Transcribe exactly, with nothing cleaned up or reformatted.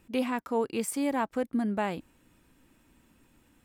देहाखौ एसे राफोद मोनबाय।